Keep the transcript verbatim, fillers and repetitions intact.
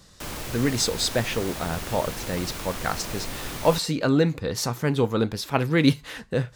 the really sort of special uh, part of today's podcast, because obviously Olympus, our friends over Olympus, have had a really, they're,